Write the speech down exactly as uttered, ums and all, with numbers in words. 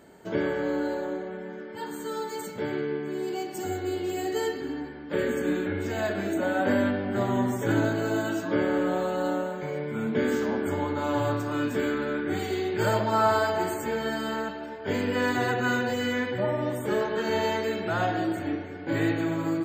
Par son esprit, il est au milieu de nous. Et ce Jérusalem danse de joie. Venez chantons notre Dieu, lui le roi des cieux. Il est venu pour sauver l'humanité et nous